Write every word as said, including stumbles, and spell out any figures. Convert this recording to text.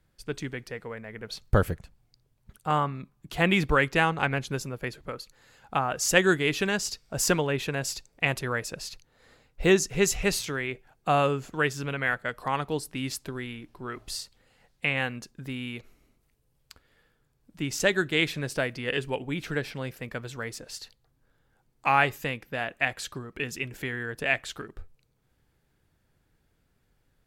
It's the two big takeaway negatives. Perfect. Um, Kendi's breakdown, I mentioned this in the Facebook post. Uh, segregationist, assimilationist, anti-racist. His his history of racism in America chronicles these three groups, and the the segregationist idea is what we traditionally think of as racist. I think that X group is inferior to X group.